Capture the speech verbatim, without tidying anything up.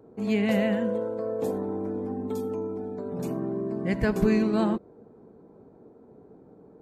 Это было